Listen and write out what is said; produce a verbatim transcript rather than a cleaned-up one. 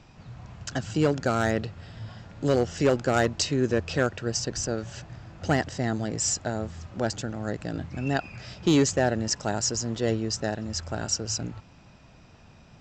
a field guide, little field guide to the characteristics of plant families of Western Oregon. And that he used that in his classes, and Jay used that in his classes. And